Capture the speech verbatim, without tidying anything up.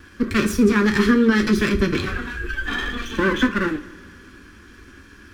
التأكيد على أهم الإجراءات الطبية. شكرا.